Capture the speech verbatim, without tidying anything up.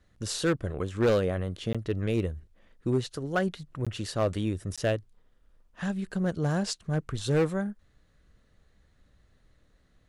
The serpent was really an enchanted maiden, who was delighted when she saw the youth and said, "Have you come at last, my preserver?"